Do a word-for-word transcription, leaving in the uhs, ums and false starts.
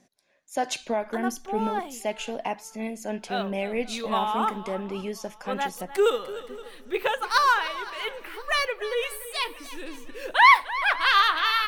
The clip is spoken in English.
Such programs promote sexual abstinence until oh, marriage and are? often condemn the use of contraceptives. Well, that's good, because I'm incredibly sexist.